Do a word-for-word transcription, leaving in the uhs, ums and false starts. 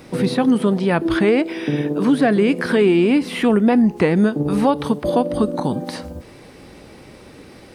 Les professeurs nous ont dit après, vous allez créer sur le même thème votre propre conte.